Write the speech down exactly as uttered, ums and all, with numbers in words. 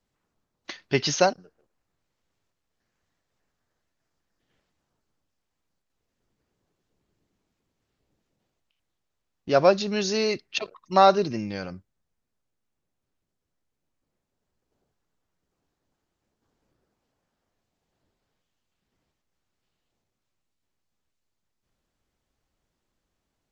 Peki sen yabancı müziği çok nadir dinliyorum.